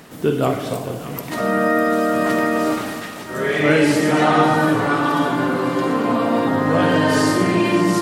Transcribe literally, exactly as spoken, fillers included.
The doxology. Praise God.